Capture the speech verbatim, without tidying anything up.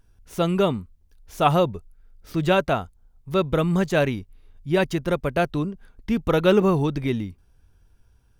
संगम, साहब, सुजाता व ब्रह्मचारी या चित्रपटातून ती प्रगल्भ होत गेली.